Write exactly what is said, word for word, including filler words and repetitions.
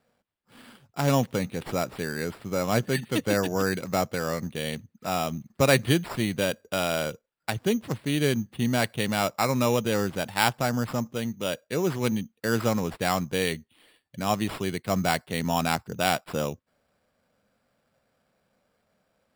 I don't think it's that serious to them. I think that they're worried about their own game. Um, but I did see that uh, I think Fifita and T-Mac came out. I don't know whether it was at halftime or something, but it was when Arizona was down big. And obviously the comeback came on after that. So